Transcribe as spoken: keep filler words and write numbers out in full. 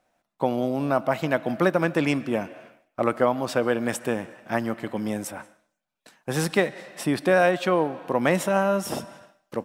como una página completamente limpia a lo que vamos a ver en este año que comienza. Así es que si usted ha hecho promesas,